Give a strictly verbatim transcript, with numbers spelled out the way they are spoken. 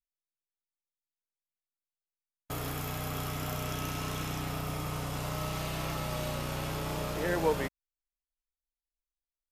Here will be